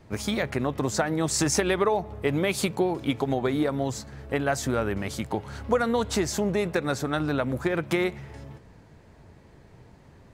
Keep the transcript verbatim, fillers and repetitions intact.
Que en otros años se celebró en México y, como veíamos, en la Ciudad de México. Buenas noches, un Día Internacional de la Mujer que